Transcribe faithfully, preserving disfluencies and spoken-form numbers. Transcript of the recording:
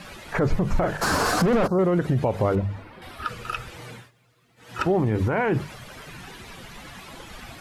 Скажем так. Мы на твой ролик не попали. Помни, знаешь?